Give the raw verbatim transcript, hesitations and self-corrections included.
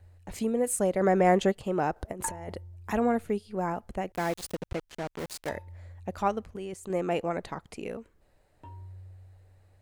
A few minutes later, my manager came up and said, I don't want to freak you out, but that guy just took a picture of your skirt. I called the police and they might want to talk to you.